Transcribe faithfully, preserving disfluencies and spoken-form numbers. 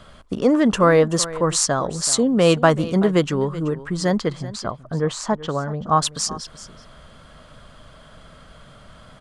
The inventory of this poor cell was soon made by the individual who had presented himself under such alarming auspices.